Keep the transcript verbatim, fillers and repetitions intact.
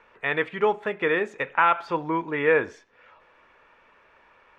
And if you don't think it is, it absolutely is.